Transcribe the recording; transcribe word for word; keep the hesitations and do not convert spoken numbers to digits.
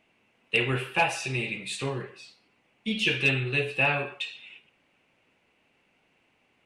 They were fascinating stories. Each of them lived out